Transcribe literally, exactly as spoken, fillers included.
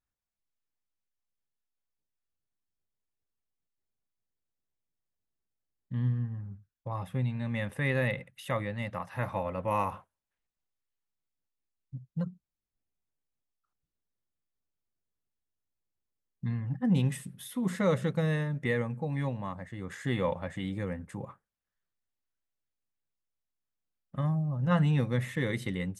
嗯，哇，所以您能免费在校园内打，太好了吧？那嗯，那您宿宿舍是跟别人共用吗？还是有室友，还是一个人住啊？哦，那您有跟室友一起连